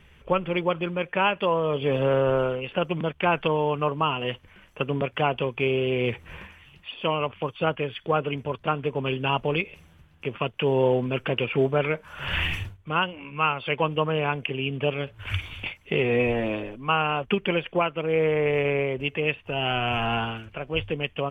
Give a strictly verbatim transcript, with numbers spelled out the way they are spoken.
Quanto riguarda il mercato, eh, è stato un mercato normale, è stato un mercato che si sono rafforzate squadre importanti come il Napoli, che ha fatto un mercato super, ma, ma secondo me anche l'Inter, eh, ma tutte le squadre di testa, tra queste metto